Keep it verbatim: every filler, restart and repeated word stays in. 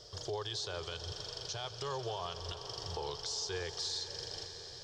forty-seven, Chapter one, Book six.